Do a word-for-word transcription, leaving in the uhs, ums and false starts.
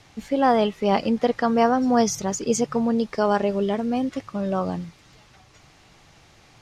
Filadelfia intercambiaba muestras y se comunicaba regularmente con Logan.